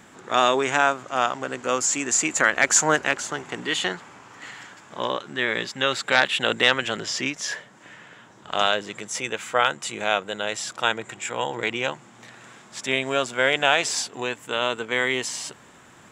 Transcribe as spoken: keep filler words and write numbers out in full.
Uh, we have, uh, I'm going to go see the seats are in excellent, excellent condition. Oh, there is no scratch, no damage on the seats. Uh, as you can see the front, you have the nice climate control radio. Steering wheel's very nice with uh, the various